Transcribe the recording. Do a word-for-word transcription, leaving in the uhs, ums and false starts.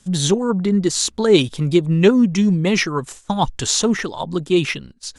absorbed in display, can give no due measure of thought to social obligations,